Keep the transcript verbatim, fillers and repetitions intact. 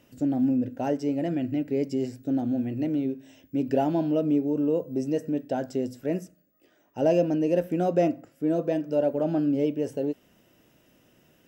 ఇస్తున్నాము. మీరు కాల్ చేయగానే వెంటనే క్రియేట్ చేసిస్తున్నాము. వెంటనే మీ మీ గ్రామంలో మీ ఊర్లో బిజినెస్ మీరు స్టార్ట్ చేయొచ్చు ఫ్రెండ్స్. అలాగే మన దగ్గర ఫినో బ్యాంక్ ఫినో బ్యాంక్ ద్వారా కూడా మనం ఏఐపిఎస్ సర్వీస్